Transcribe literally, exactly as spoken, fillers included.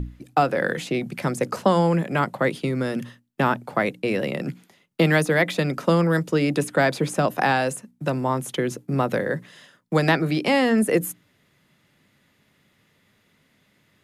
other. She becomes a clone, not quite human, not quite alien. In Resurrection, Clone Ripley describes herself as the monster's mother. When that movie ends, it's